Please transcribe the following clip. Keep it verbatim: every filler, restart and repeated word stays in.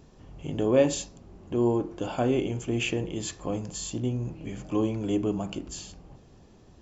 in the west though the higher inflation is coinciding with glowing labour markets